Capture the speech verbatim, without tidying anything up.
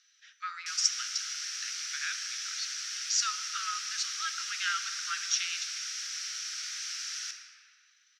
Mario Salento. Thank you for having me, Percy. So, um, there's a lot going on with climate change.